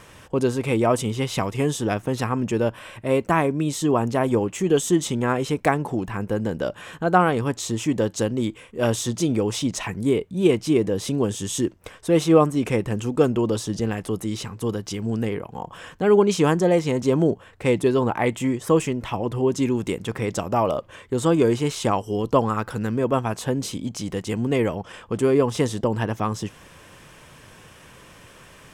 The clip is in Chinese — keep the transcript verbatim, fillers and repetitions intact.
或者是可以邀请一些小天使来分享他们觉得诶带密室玩家有趣的事情啊，一些甘苦谈等等的。那当然也会持续的整理呃实境游戏产业业界的新闻时事，所以希望自己可以腾出更多的时间来做自己想做的节目内容哦。那如果你喜欢这类型的节目，可以追踪的 I G 搜寻逃脱记录点就可以找到了。有时候有一些小活动啊，可能没有办法撑起一集的节目内容，我就会用限时动态的方式